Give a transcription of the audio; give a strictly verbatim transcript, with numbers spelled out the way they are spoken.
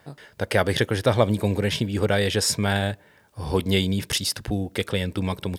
Tak já bych řekl, že ta hlavní konkurenční výhoda je, že jsme hodně jiný v přístupu ke klientům a k tomu,